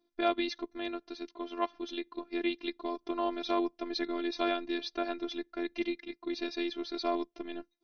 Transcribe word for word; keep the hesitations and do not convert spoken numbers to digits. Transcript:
Peapiiskop meenutas, et koos rahvusliku ja riikliku autonoomia saavutamisega oli sajandi eest tähenduslik ka kirikliku iseseisvuse saavutamine.